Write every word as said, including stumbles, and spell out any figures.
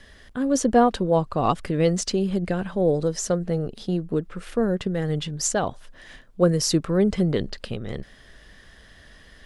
I was about to walk off, convinced he had got hold of something he would prefer to manage himself, when the superintendent came in.